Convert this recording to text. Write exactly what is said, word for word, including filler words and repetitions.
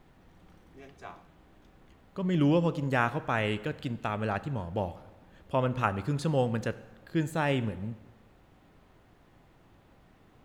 เนื่องจากก็ไม่รู้ว่าพอกินยาเข้าไปก็กินตามเวลาที่หมอบอกพอมันผ่านไปครึ่งชั่วโมงมันจะขึ้นไส้เหมือน